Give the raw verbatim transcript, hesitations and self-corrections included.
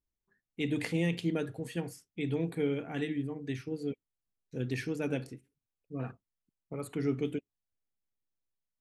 et de créer un climat de confiance et donc euh, aller lui vendre des choses, euh, des choses adaptées. Voilà. Voilà ce que je peux te